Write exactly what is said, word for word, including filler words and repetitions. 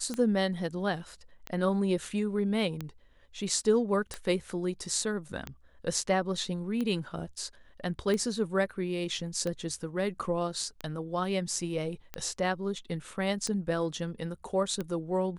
Most of the men had left, and only a few remained. She still worked faithfully to serve them, establishing reading huts and places of recreation such as the Red Cross and the Y M C A established in France and Belgium in the course of the World